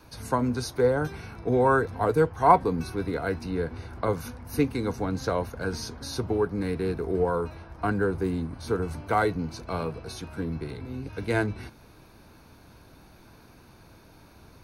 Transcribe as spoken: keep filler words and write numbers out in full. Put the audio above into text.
from despair, or are there problems with the idea of thinking of oneself as subordinated or under the sort of guidance of a supreme being? Again,